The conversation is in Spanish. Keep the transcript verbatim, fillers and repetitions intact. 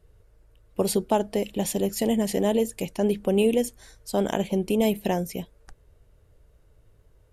Por su parte, las selecciones nacionales que están disponibles son Argentina y Francia.